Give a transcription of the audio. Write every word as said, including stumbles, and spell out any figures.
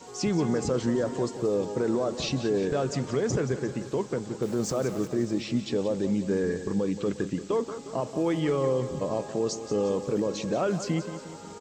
Sigur, mesajul ei a fost preluat și de, de alți influenceri de pe TikTok, pentru că dânsa are vreo treizeci și ceva de mii de urmăritori pe TikTok. Apoi a fost preluat și de alții.